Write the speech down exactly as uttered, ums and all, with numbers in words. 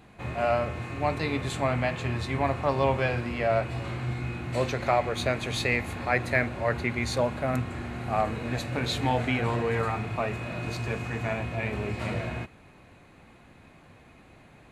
Uh, one thing you just want to mention is you want to put a little bit of the uh, Ultra Copper Sensor Safe High Temp R T V silicone. Um, and just put a small bead all the way around the pipe just to prevent any leaking.